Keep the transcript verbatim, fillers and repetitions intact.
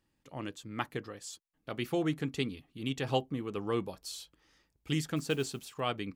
on its M A C address. Now, before we continue, you need to help me with the robots. Please consider subscribing